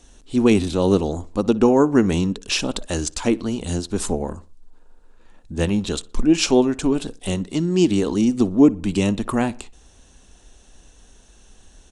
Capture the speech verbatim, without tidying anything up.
He waited a little, but the door remained shut as tightly as before. Then he just put his shoulder to it, and immediately the wood began to crack.